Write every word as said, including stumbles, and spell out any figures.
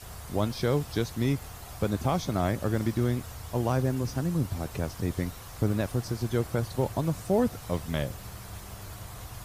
one show, just me. But Natasha and I are going to be doing a live Endless Honeymoon podcast taping for the Netflix Is a Joke Festival on the fourth of May.